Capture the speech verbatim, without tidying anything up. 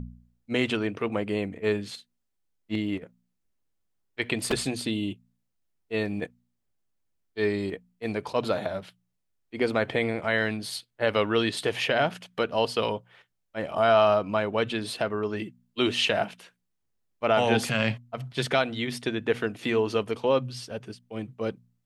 majorly improve my game is the the consistency in the in the clubs I have, because my ping irons have a really stiff shaft, but also my uh my wedges have a really loose shaft. But I've oh, just okay. I've just gotten used to the different feels of the clubs at this point. But